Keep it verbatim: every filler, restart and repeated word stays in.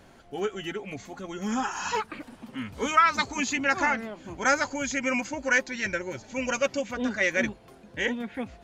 wowe ugire umufuka we uyu uraza kunshimira kandi uraza kunshimira umufuka urahita ugenda rwose fungura gato ufata akayaga ariko eh